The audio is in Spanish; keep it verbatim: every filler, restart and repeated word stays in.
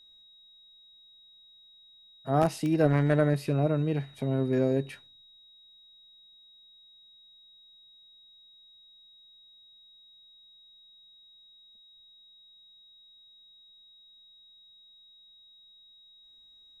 Ah, sí, también me la mencionaron, mira, se me olvidó de hecho.